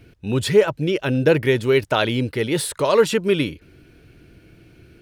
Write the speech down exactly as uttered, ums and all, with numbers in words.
مجھے اپنی under graduate تعلیم کے لیے اسکالرشپ ملی۔